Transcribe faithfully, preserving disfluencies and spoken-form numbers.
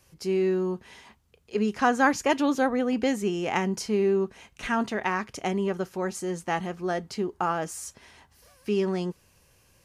do because our schedules are really busy, and to counteract any of the forces that have led to us feeling